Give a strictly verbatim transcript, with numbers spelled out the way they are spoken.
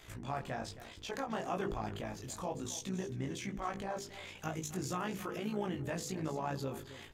podcast, check out my other podcast. It's called the Student Ministry Podcast. Uh, it's designed for anyone investing in the lives of